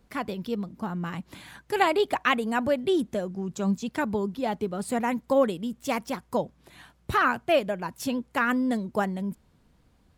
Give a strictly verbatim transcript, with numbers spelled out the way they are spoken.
打电去问看卖。过来你甲阿玲啊买立德牛酱汁较无记啊，对无？所以咱鼓励你食食够，拍底就六千加两罐两。